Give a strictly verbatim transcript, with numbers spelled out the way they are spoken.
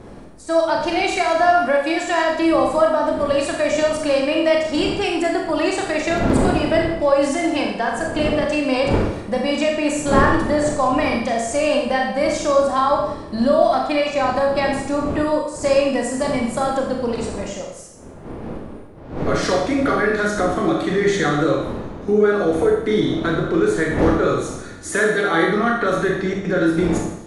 So Akhilesh Yadav refused to have tea offered by the police officials, claiming that he thinks that the police officials could even poison him. That's a claim that he made. The B J P slammed this comment, uh, saying that this shows how low Akhilesh Yadav can stoop to, saying this is an insult of the police officials. A shocking comment has come from Akhilesh Yadav, who, when offered tea at the police headquarters, said that I do not trust the tea that is being